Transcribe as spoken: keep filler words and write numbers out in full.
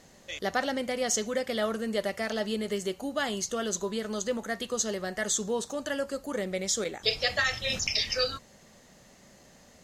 La parlamentaria asegura que la orden de atacarla viene desde Cuba e instó a los gobiernos democráticos a levantar su voz contra lo que ocurre en Venezuela. Este ataque es producto